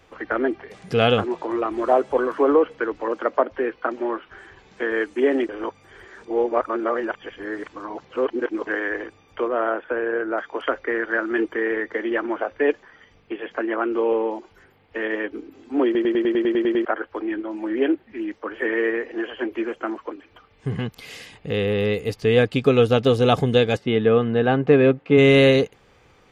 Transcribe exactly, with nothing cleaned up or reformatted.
lógicamente. Claro. Estamos con la moral por los suelos, pero por otra parte estamos eh, bien y no. Luego cuando hay las eh, nosotros, eh, todas eh, las cosas que realmente queríamos hacer y se están llevando eh, muy bien, está respondiendo muy bien y por ese, en ese sentido estamos contentos. Eh, estoy aquí con los datos de la Junta de Castilla y León delante. Veo que